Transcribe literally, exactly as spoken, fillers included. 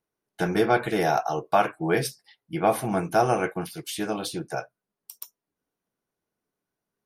També va crear el Parc Oest i va fomentar la reconstrucció de la ciutat.